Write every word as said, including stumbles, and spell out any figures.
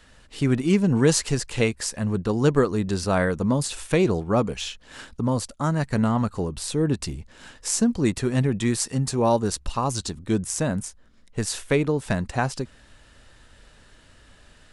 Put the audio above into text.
He would even risk his cakes and would deliberately desire the most fatal rubbish, the most uneconomical absurdity, simply to introduce into all this positive good sense his fatal, fantastic